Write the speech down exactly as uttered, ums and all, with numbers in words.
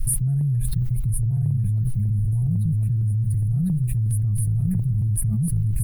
Нарешті проштовхували, через через через через